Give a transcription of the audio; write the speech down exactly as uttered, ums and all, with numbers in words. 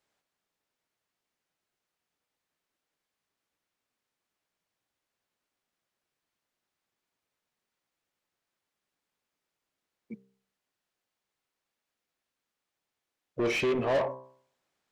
Bu şeyin ha